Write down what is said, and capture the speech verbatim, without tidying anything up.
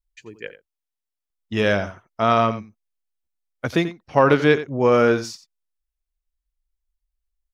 actually did? Yeah. Um, I think part of it was